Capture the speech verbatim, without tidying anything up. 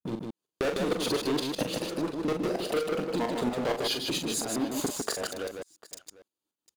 Dat is echt goed, echt automatische systeem.